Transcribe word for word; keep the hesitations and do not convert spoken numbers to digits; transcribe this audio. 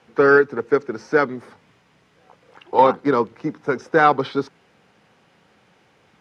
third to the fifth to the seventh, or, you know, keep to establish this